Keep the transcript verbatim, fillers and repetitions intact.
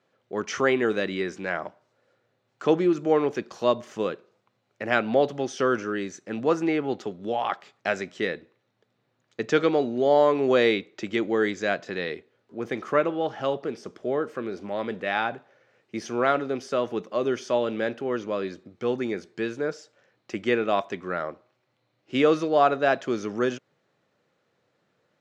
or trainer that he is now. Kobe was born with a club foot and had multiple surgeries and wasn't able to walk as a kid. It took him a long way to get where he's at today. With incredible help and support from his mom and dad, he surrounded himself with other solid mentors while he's building his business to get it off the ground. He owes a lot of that to his original